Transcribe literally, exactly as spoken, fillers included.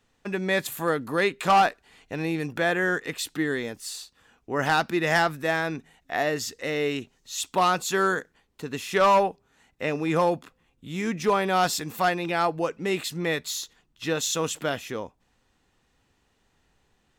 to Mitts for a great cut and an even better experience. We're happy to have them as a sponsor to the show, and we hope you join us in finding out what makes Mitts just so special.